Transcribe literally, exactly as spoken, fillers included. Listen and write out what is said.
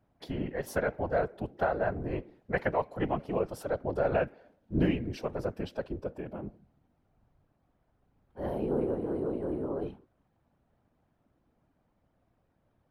ki egy szerepmodell tudtál lenni, neked akkoriban ki volt a szerepmodelled női műsorvezetés tekintetében? Jaj, jaj, jaj, jaj, jaj.